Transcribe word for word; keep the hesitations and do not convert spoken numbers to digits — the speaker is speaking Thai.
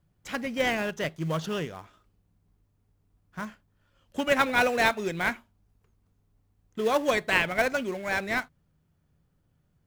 ท่านจะแย่งจะแจกกิฟต์วอเชอร์อีกเหรอฮะคุณไปทำงานโรงแรมอื่นไหมหรือว่าห่วยแตกมันก็ต้องอยู่โรงแรมเนี้ย